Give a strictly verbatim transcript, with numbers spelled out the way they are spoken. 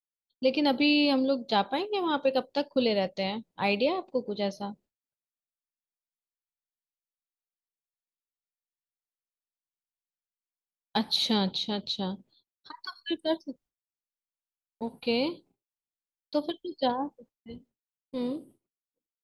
लेकिन अभी हम लोग जा पाएंगे वहां पे? कब तक खुले रहते हैं, आइडिया आपको कुछ ऐसा? अच्छा अच्छा अच्छा। हाँ तो फिर कर सकते। ओके। तो फिर तो जा सकते हैं। हम्म।